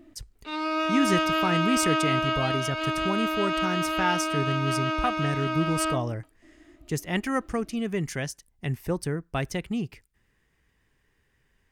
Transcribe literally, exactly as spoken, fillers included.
Use it to find research antibodies up to twenty-four times faster than using PubMed or Google Scholar. Just enter a protein of interest and filter by technique.